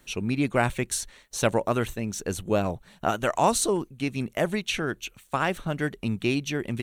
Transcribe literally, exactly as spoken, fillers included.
So media graphics, several other things as well. Uh, they're also giving every church five hundred Engager invitations.